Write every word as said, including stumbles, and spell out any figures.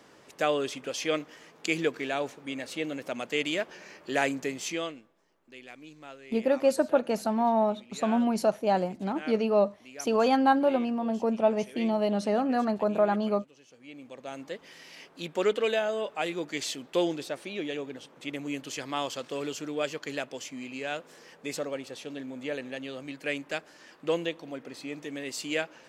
estado de situación, qué es lo que la A U F viene haciendo en esta materia, la intención de la misma... De Yo creo que eso es porque somos, somos muy sociales, ¿no? Yo digo, si voy andando, lo mismo me encuentro al vecino de no sé dónde o me encuentro al amigo. Entonces eso es bien importante. Y por otro lado, algo que es todo un desafío y algo que nos tiene muy entusiasmados a todos los uruguayos, que es la posibilidad de esa organización del Mundial en el año dos mil treinta, donde, como el presidente me decía,